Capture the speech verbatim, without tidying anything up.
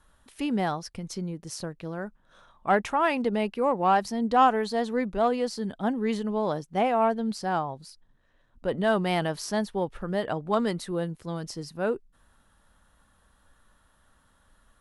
Females, continued the circular, are trying to make your wives and daughters as rebellious and unreasonable as they are themselves. But no man of sense will permit a woman to influence his vote.